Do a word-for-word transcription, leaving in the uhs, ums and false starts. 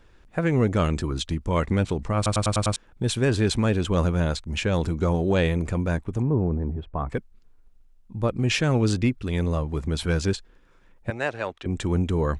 Having regard to his departmental process, Miss Vezius might as well have asked Michel to go away and come back with the moon in his pocket. But Michel was deeply in love with Miss Vezius, and that helped him to endure.